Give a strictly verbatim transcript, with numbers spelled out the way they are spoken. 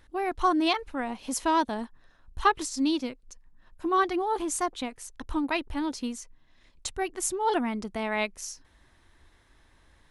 Whereupon the emperor, his father, published an edict commanding all his subjects, upon great penalties, to break the smaller end of their eggs.